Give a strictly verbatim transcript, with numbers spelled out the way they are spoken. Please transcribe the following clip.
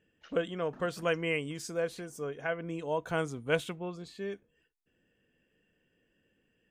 But you know, a person like me ain't used to that shit, so having to eat all kinds of vegetables and shit.